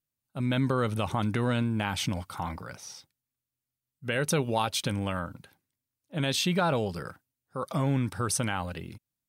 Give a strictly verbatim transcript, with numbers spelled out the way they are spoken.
a member of the Honduran National Congress. Berta watched and learned, and as she got older, her own personality